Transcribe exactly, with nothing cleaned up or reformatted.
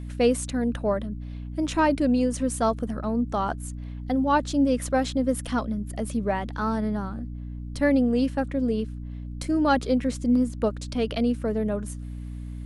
face turned toward him, and tried to amuse herself with her own thoughts, and watching the expression of his countenance as he read on and on, turning leaf after leaf, too much interested in his book to take any further notice.